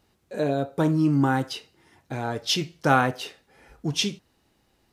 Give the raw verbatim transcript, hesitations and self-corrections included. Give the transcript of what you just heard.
э, понимать, э, читать, учить